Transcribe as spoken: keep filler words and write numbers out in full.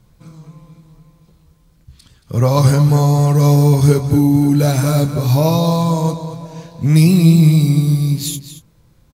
راه ما راه بولهب ها نیست،